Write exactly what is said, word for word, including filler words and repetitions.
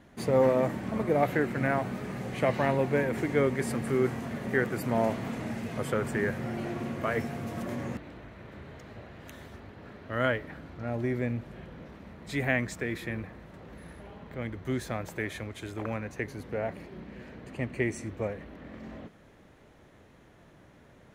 So uh, I'm gonna get off here for now, shop around a little bit. If we go get some food here at this mall, I'll show it to you. Bye. All right, we're now leaving Jihang Station, going to Busan Station, which is the one that takes us back to Camp Casey. But